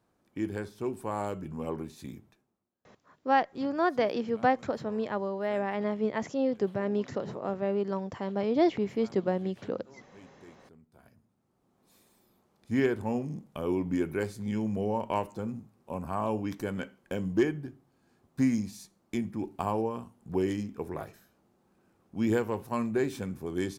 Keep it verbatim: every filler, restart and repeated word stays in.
It has so far been well received. But you know that if you buy clothes for me, I will wear, right? And I've been asking you to buy me clothes for a very long time, but you just refuse to buy me clothes. It may take some time. Here at home, I will be addressing you more often on how we can embed peace into our way of life. We have a foundation for this